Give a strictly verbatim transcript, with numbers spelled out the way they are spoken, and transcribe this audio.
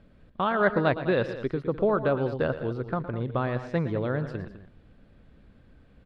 I recollect this because the poor devil's death was accompanied by a singular incident.